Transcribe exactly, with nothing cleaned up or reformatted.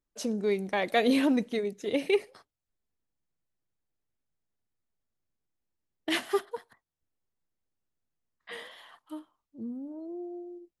친구인가? 약간 이런 느낌이지. 아, 음.